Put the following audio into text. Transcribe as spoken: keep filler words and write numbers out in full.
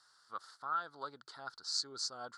a five-legged calf to suicide